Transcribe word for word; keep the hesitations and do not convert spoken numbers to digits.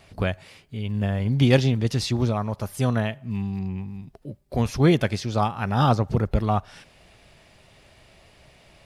In, in Virgin invece si usa la notazione mh, consueta che si usa a NASA oppure per la